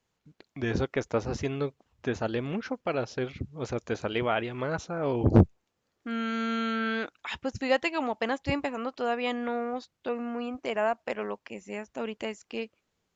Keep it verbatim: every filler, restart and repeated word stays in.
De eso que estás haciendo, ¿te sale mucho para hacer, o sea, te sale varia masa o Mm, ah, pues fíjate que como apenas estoy empezando, todavía no estoy muy enterada, pero lo que sé hasta ahorita es que